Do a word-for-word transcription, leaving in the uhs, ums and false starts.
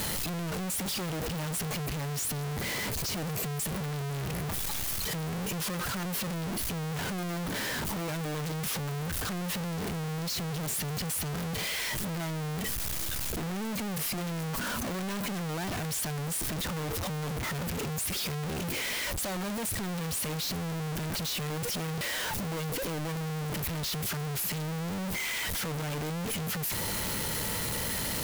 you know, insecurity pales in comparison to the things that we matter. Um, if we're confident in who we are living for, confident in the mission He sent us on, then we're going to feel, or we're not going to let ourselves be totally pulled apart with insecurity. So I love this conversation I'm about to share with you with a woman with a passion for her family, for writing, and for